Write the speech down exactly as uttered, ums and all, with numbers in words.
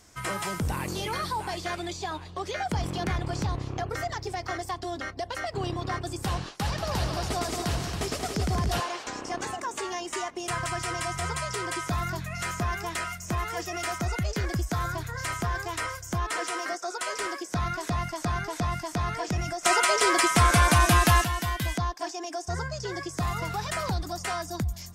Tira uma roupa e joga no chão. O clima vai esquentar no colchão. Eu por cima que vai começar tudo. Depois pego e mudo a posição. Vai rebolando gostoso. Fingindo que tu adora. Já tô sem calcinha, enfia a piroca. Vou gemer gostoso fingindo que soca. Soca, soca. Vou gemer gostoso fingindo que soca. Soca, soca. Vou gemer gostoso fingindo que soca. Soca, soca, soca, soca. Vou gemer gostoso fingindo que soca. Soca, vou gemer gostoso fingindo que soca. Vou rebolando gostoso.